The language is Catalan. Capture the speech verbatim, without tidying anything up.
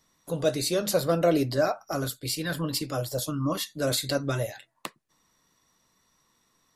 Les competicions es van realitzar a les piscines municipals de Son Moix de la Ciutat Balear.